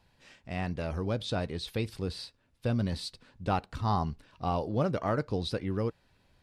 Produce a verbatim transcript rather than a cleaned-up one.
And uh, her website is faithless feminist dot com. Uh, one of the articles that you wrote